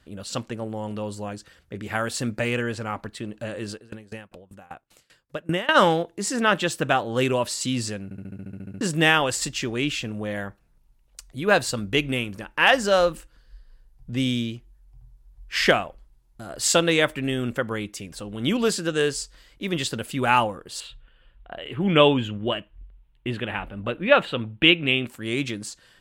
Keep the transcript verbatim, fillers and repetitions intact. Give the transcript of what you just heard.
you know, something along those lines. Maybe Harrison Bader is an opportunity, uh, is, is an example of that. But now, this is not just about late off season. This is now a situation where you have some big names. Now, as of the show, uh, Sunday afternoon, February eighteenth. So when you listen to this, even just in a few hours, uh, who knows what is going to happen. But we have some big name free agents